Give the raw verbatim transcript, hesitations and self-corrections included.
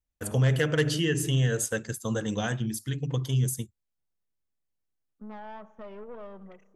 Mas como é que é pra ti, assim, essa questão da linguagem? Me explica um pouquinho, assim. Nossa, eu amo, assim.